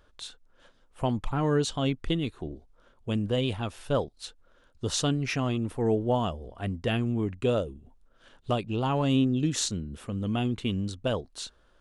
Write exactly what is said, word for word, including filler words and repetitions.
from power's high pinnacle, when they have felt the sunshine for a while and downward go, like Llywelyn loosened from the mountain's belt,